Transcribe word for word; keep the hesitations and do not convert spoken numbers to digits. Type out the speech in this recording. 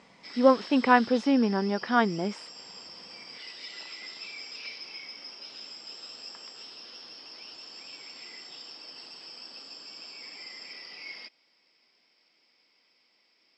You won't think I'm presuming on your kindness?